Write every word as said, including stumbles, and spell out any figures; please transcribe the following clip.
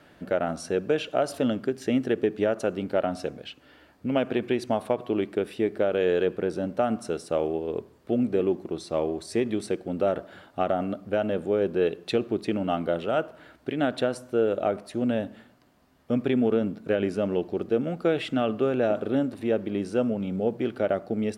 Caransebeș, astfel încât să intre pe piața din Caransebeș. Numai prin prisma faptului că fiecare reprezentanță sau punct de lucru sau sediu secundar ar avea nevoie de cel puțin un angajat, prin această acțiune, în primul rând, realizăm locuri de muncă și, în al doilea rând, viabilizăm un imobil care acum este